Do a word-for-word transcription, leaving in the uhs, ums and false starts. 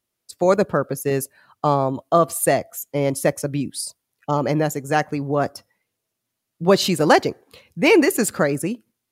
for the purposes um, of sex and sex abuse. Um, and that's exactly what, what she's alleging. Then this is crazy.